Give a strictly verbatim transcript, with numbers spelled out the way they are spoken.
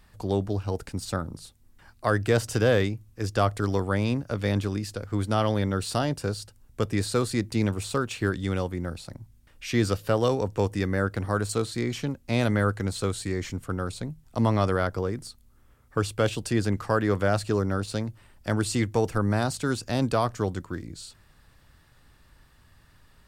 global health concerns. Our guest today is Doctor Lorraine Evangelista, who is not only a nurse scientist, but the Associate Dean of Research here at U N L V Nursing. She is a fellow of both the American Heart Association and American Association for Nursing, among other accolades. Her specialty is in cardiovascular nursing and received both her master's and doctoral degrees